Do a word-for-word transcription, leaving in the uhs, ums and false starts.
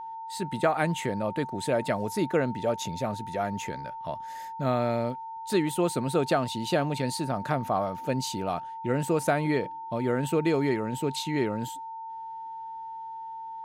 是比较安全的、哦，对股市来讲，我自己个人比较倾向是比较安全的。好、哦，那至于说什么时候降息，现在目前市场看法分歧了，有人说三月，哦，有人说六月，有人说七月，有人